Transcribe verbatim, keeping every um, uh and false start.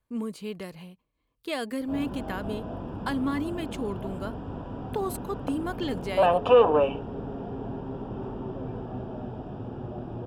مجھے ڈر ہے کہ اگر میں کتابیں الماری میں چھوڑ دوں گا تو اس کو دیمک لگ جائے گی۔